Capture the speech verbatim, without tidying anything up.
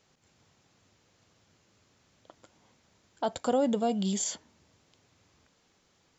открой два гис